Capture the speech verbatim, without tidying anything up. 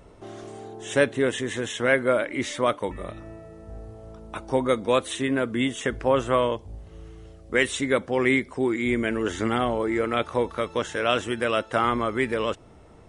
Setio si se svega i svakoga, a koga god si na biće pozvao, već si ga po liku i imenu znao i onako kako se razvidela tama videlo